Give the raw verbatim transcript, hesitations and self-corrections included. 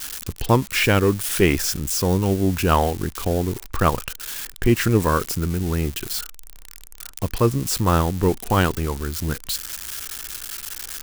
The plump-shadowed face and sullen oval jowl recalled a prelate, patron of arts in the Middle Ages. A pleasant smile broke quietly over his lips.